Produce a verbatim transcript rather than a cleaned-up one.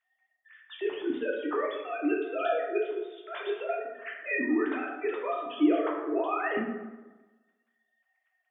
Simpson says to Girl, I'm deciding, Missus I'm deciding. And we're not going to bust Kiara. Why?